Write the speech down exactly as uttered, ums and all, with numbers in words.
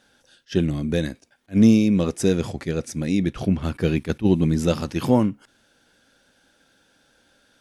של נועם בנט. אני מרצה וחוקר עצמאי בתחום הקריקטורות במזרח התיכון.